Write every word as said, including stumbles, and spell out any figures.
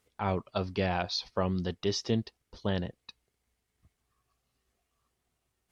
out of gas from the distant planet.